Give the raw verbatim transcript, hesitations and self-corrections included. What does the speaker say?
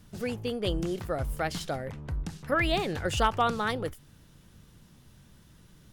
Everything they need for a fresh start. Hurry in or shop online with